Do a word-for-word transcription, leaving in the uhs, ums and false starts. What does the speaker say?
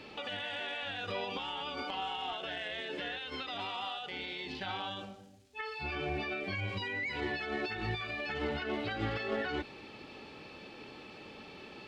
Roman Parese tradition.